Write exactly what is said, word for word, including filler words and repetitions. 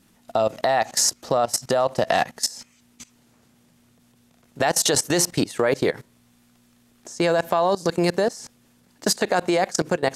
of x plus delta x. That's just this piece right here. See how that follows looking at this? Just took out the x and put an x